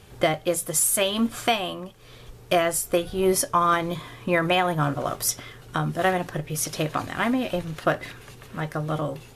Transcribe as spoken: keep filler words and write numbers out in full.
that is the same thing as they use on your mailing envelopes. Um, but I'm going to put a piece of tape on that. I may even put like a little